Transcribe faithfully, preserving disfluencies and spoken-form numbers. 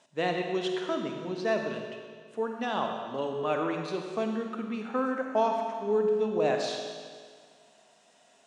That it was coming was evident, for now low mutterings of thunder could be heard off toward the west.